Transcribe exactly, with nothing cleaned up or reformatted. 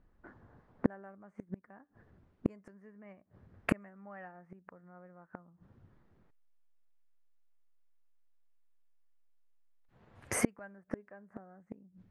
la alarma sísmica y entonces me que me muera así por no haber bajado. Sí, cuando estoy cansada, sí.